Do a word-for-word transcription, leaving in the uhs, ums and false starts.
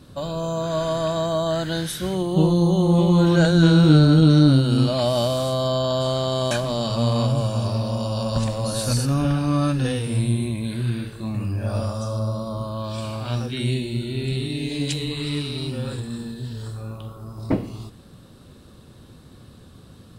रसूल अल्लाह सल्लल्लाहु अलैकुम या हबीब।